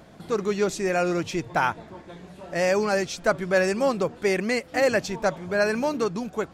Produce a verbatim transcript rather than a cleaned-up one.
Molto orgogliosi della loro città, è una delle città più belle del mondo, per me è la città più bella del mondo, dunque